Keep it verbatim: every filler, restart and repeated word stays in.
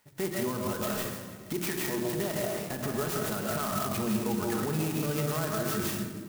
Fit your budget. Get your quote today at Progressive dot com to join the over twenty-eight million drivers.